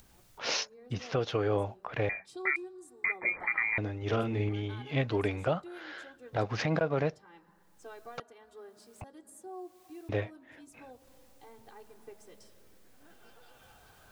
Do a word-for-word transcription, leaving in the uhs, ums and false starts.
있어줘요. 그래. 나는 이런 의미의 노래인가? 라고 생각을 했. 네.